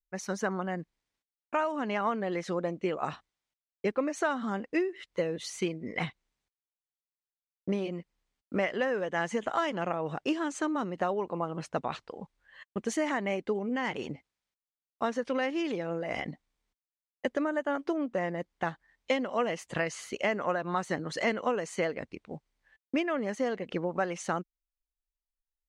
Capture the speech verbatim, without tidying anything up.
on semmoinen rauhan ja onnellisuuden tila. Ja kun me saadaan yhteys sinne, niin me löydetään sieltä aina rauha. Ihan sama, mitä ulkomaailmassa tapahtuu. Mutta sehän ei tule näin, vaan se tulee hiljalleen. Että me aletaan tunteen, että en ole stressi, en ole masennus, en ole selkäkipu. Minun ja selkäkivun välissä on